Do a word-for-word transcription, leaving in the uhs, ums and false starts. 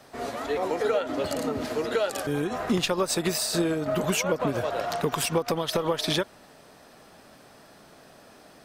Ee, İnşallah sekiz dokuz Şubat mıydı? dokuz Şubat'ta maçlar başlayacak.